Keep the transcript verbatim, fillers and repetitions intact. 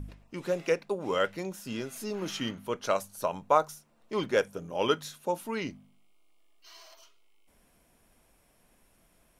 You can get a working C N C machine for just some bucks, you'll get the knowledge for free.